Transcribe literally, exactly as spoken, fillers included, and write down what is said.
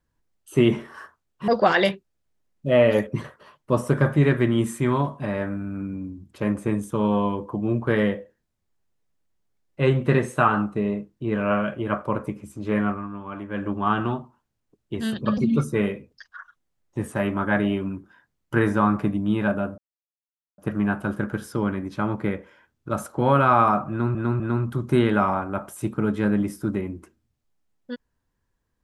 Sì, Uguale. eh, posso capire benissimo, ehm, cioè in senso comunque è interessante i, ra- i rapporti che si generano a livello umano e Mm, soprattutto mm. se, se sei magari mm, preso anche di mira da determinate altre persone. Diciamo che la scuola non non- non tutela la psicologia degli studenti.